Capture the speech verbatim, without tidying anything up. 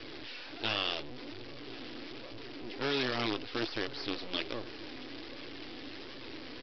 Um, earlier on with the first three episodes, I'm like, oh,